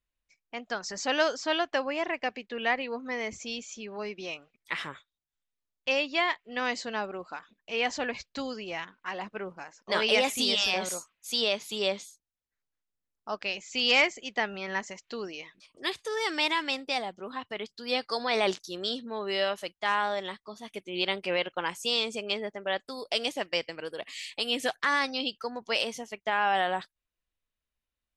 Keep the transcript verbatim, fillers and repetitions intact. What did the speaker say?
Entonces, solo, solo te voy a recapitular y vos me decís si voy bien. Ajá. Ella no es una bruja, ella solo estudia a las brujas, o No, ella ella sí sí es una es. bruja. Sí es, sí es. Ok, sí es y también las estudia. No estudia meramente a las brujas, pero estudia cómo el alquimismo vio afectado en las cosas que tuvieran que ver con la ciencia, en esa temperatura, en esa ve, temperatura, en esos años y cómo pues eso afectaba a las